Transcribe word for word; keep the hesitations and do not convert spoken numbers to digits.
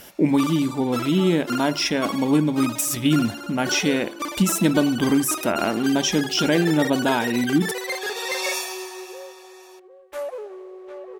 У моїй голові наче малиновий дзвін, наче пісня бандуриста, наче джерельна вода льють.